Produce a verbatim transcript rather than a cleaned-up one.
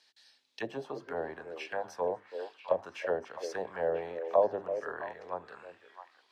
Digges was buried in the chancel of the church of Saint Mary, Aldermanbury, London.